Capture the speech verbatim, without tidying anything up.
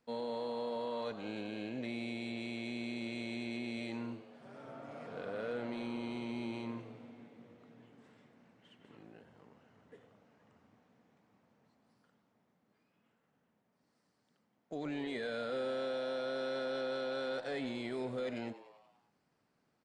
الضالين آمين. بسم الله الرحمن الرحيم. قل يا أيها